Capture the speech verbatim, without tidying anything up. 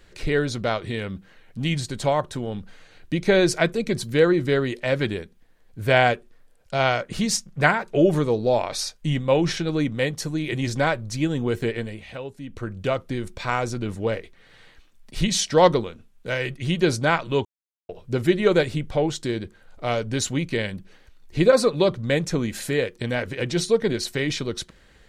cares about him, needs to talk to him, because I think it's very, very evident that uh, he's not over the loss emotionally, mentally, and he's not dealing with it in a healthy, productive, positive way. He's struggling. Uh, he does not look well. The video that he posted uh, this weekend, he doesn't look mentally fit in that. Just look at his facial expression.